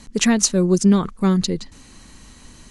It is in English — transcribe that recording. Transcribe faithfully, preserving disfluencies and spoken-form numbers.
The transfer was not granted.